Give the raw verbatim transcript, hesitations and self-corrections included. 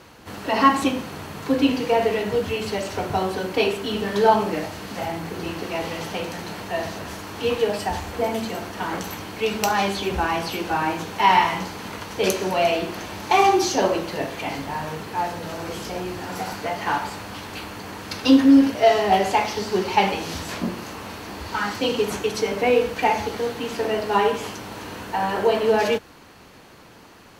Perhaps it, putting together a good research proposal takes even longer than putting together a statement of purpose. Give yourself plenty of time, revise, revise, revise, and take away and show it to a friend. I would, I would always say, you know, that, that helps. Include uh, sections with headings. I think it's, it's a very practical piece of advice uh, when you are